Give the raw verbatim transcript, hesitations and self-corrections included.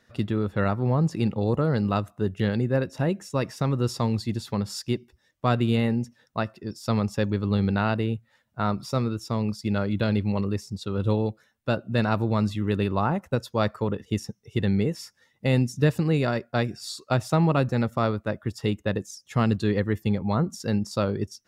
you do with her other ones in order and love the journey that it takes. Like some of the songs you just want to skip by the end, like someone said with Illuminati. Um, some of the songs, you know, you don't even want to listen to at all, but then other ones you really like. That's why I called it hit, hit and miss. And definitely I, I, I somewhat identify with that critique that it's trying to do everything at once. And so it's